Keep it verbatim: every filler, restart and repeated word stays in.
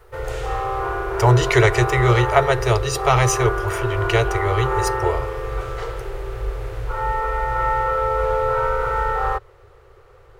Tandis que la catégorie amateur disparaissait au profit d'une catégorie espoir.